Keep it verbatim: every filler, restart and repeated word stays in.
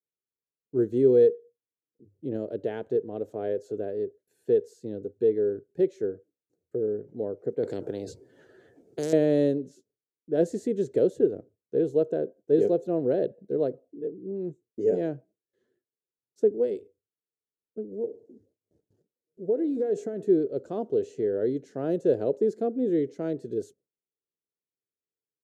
review it, you know, adapt it, modify it so that it fits, you know, the bigger picture for more crypto companies. And the S E C just ghosted them. They just left that, they just yep. left it on red. They're like, mm, yeah. yeah. It's like, wait, like, what, what are you guys trying to accomplish here? Are you trying to help these companies, or are you trying to just